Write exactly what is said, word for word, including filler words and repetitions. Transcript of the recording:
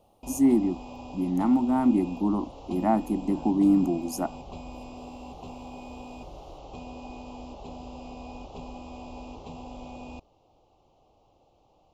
Ebyo bye namugambye eggulo era akedde kubimbuuza.